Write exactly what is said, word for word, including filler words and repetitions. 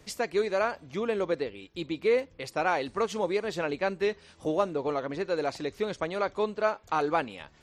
que hoy dará Julen Lopetegui, y Piqué estará el próximo viernes en Alicante jugando con la camiseta de la selección española contra Albania.